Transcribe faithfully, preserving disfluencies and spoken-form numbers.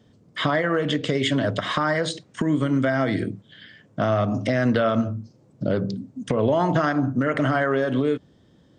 higher education at the highest proven value. Um, and um, uh, for a long time, American higher ed lived